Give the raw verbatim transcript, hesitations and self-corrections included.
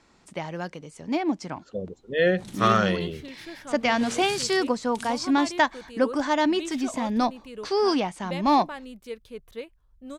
であるわけですよね。もちろんそうですね、はい、さてあの先週ご紹介しました六原光次さんの空也さんも